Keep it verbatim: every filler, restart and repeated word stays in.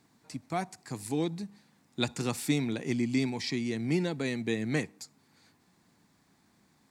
טיפת כבוד לטרפים, לאלילים, או שיאמינה בהם באמת.